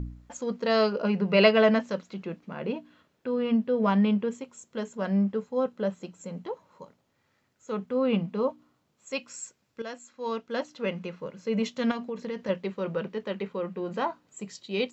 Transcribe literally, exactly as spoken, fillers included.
ಸೂತ್ರ ಇದು ಬೆಲೆಗಳನ್ನು ಸಬ್ಸ್ಟಿಟ್ಯೂಟ್ ಮಾಡಿ two into one into six plus one into four plus six into four. So two into six plus four plus twenty four. So ಇದಿಷ್ಟನ್ನು ಕೂಡಿಸಿದ್ರೆ thirty four ಬರುತ್ತೆ. Thirty four two Jha sixty eight.